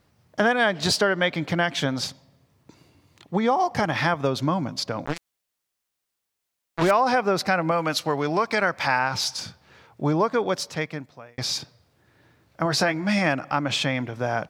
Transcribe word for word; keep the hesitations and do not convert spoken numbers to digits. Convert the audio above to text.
And then I just started making connections. We all kind of have those moments, don't we? We all have those kind of moments where we look at our past, we look at what's taken place, and we're saying, man, I'm ashamed of that.